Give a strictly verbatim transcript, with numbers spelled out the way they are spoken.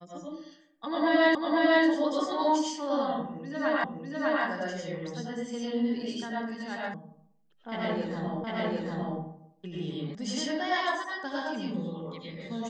Ama böyle ama böyle toplasan on kişi falan oluyor. Güzel güzel arkadaş çevremiz. Hadi senin işten birkaç arkadaşın oldu, bildiğimiz. Dışarıda yapsak daha temiz olur gibi. Sonuçta